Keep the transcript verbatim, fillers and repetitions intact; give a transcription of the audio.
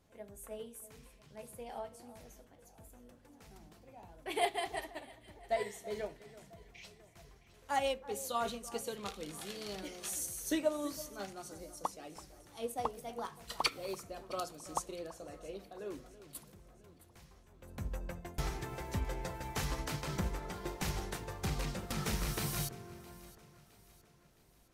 pra vocês. Vai ser ótimo ter a sua participação no meu canal. Ah, obrigada. Então é isso, beijão. Aê, pessoal, a gente esqueceu de uma coisinha. Siga-nos nas nossas redes sociais. É isso aí, segue lá. E é isso, até a próxima. Se inscreva, dá seu like aí. Falou!